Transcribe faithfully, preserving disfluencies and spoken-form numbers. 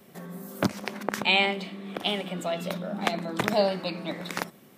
And Anakin's lightsaber. I am a really big nerd.